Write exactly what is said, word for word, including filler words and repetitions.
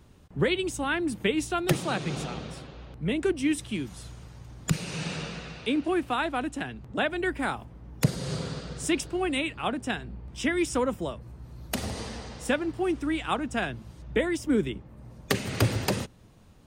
Rating slimes based on their slapping sounds. Mango Juice Cubes. eight point five out of ten. Lavender Cow. six point eight out of ten. Cherry Soda Float. seven point three out of ten. Berry Smoothie.